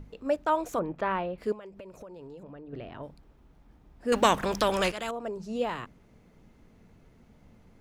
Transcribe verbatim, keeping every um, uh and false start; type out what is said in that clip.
ไม่ต้องสนใจคือมันเป็นคนอย่างนี้ของมันอยู่แล้วคือบอกตรงๆเลยก็ได้ว่ามันเหี้ย